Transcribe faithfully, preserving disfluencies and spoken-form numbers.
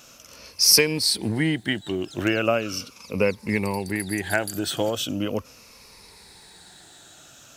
Since we people realized that, you know, we, we have this horse and we